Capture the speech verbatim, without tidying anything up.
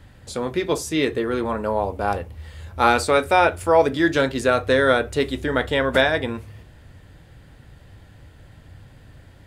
So when people see it, they really want to know all about it. Uh, so I thought for all the gear junkies out there, I'd take you through my camera bag and